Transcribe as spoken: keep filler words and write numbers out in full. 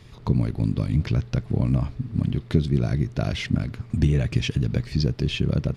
komoly gondaink lettek volna, mondjuk közvilágítás, meg bérek és egyebek fizetésével. Tehát